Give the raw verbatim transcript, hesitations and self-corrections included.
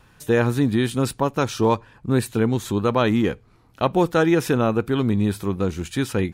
terras indígenas Pataxó, no extremo sul da Bahia. A portaria assinada pelo ministro da Justiça,